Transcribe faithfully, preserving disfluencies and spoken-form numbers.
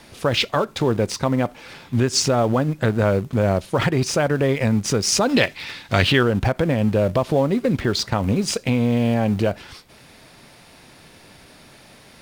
Fresh Art Tour that's coming up this uh, when uh, the, the Friday, Saturday, and uh, Sunday uh, here in Pepin and uh, Buffalo and even Pierce counties. And uh,